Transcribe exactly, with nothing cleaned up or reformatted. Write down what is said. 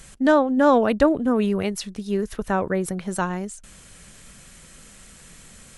No, no, I don't know you, answered the youth without raising his eyes.